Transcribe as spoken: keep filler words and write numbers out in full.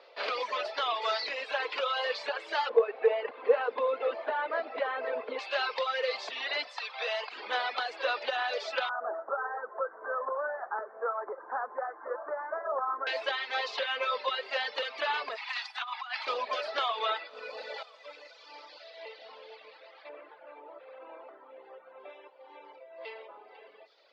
Кругу снова ты закроешь за собой дверь. Я буду самым пьяным, и с тобой решили теперь. Нам оставляют шрамы, твои поцелуи, ожоги. Опять все переломы, за нашу любовь это драмы. И все по кругу снова.